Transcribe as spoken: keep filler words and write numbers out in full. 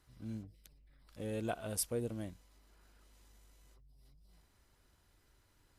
امم إيه لا، آه، سبايدر مان.